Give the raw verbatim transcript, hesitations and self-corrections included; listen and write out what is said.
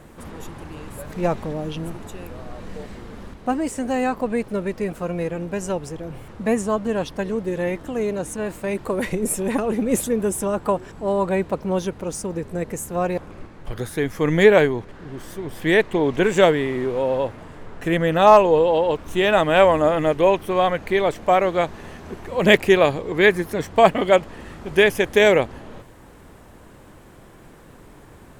Jako važno. Pa mislim da je jako bitno biti informiran, bez obzira. Bez obzira šta ljudi rekli i na sve fejkove i sve, ali mislim da svako ovoga ipak može prosuditi neke stvari. Pa da se informiraju u, u svijetu, u državi, o kriminalu, o, o cijenama. Evo na, na Dolcu vame kila šparoga, ne kila, vezica šparoga deset eura.